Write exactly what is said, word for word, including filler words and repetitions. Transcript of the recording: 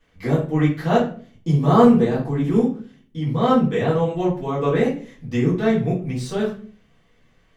গাত পৰীক্ষাত ইমান বেয়া কৰিলোঁ। ইমান বেয়া নম্বৰ পোৱাৰ বাবে দেউতাই মোক নিশ্চয়